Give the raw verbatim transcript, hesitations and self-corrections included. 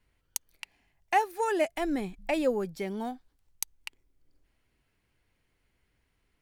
Evo le eme eye wòdze ŋɔ.